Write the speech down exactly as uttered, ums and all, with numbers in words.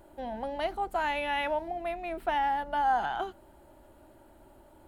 มึงไม่เข้าใจไงเพราะมึงไม่มีแฟนอ่ะ